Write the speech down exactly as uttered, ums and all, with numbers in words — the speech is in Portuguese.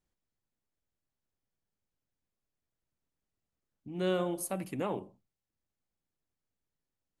Não, sabe que não?